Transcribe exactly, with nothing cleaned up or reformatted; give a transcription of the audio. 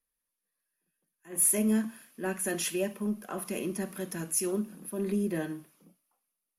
Als Sänger lag sein Schwerpunkt auf der Interpretation von Liedern.